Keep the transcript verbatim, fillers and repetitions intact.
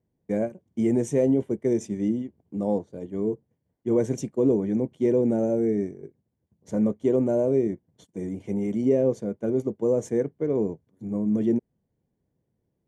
Y en ese año fue que decidí, no, o sea, yo, yo voy a ser psicólogo, yo no quiero nada de, o sea, no quiero nada de, pues, de ingeniería, o sea, tal vez lo puedo hacer, pero no, no llena.